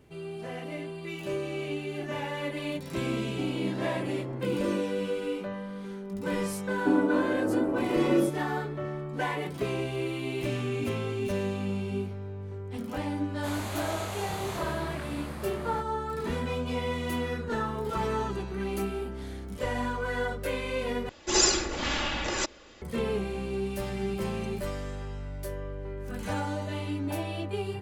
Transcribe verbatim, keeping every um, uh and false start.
Let it be, let it be, let it be. Whisper words of wisdom, let it be. And when the broken-hearted people living in the world agree, there will be an day. For though they may be